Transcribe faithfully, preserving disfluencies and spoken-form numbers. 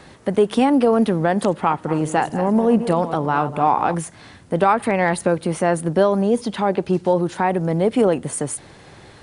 but they can go into rental properties that normally don't allow dogs. The dog trainer I spoke to says the bill needs to target people who try to manipulate the system.